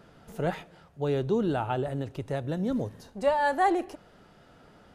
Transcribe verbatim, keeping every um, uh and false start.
فرح ويدل على أن الكتاب لم يمت. جاء ذلك